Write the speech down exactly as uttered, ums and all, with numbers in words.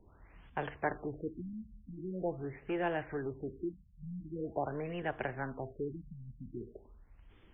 Els participants han d'assistir de la sol·licitud dins del termini de presentació de sol·licitud.